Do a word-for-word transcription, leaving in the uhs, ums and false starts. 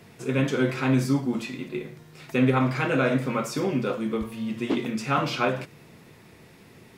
Das ist eventuell keine so gute Idee, denn wir haben keinerlei Informationen darüber, wie die internen Schaltkreise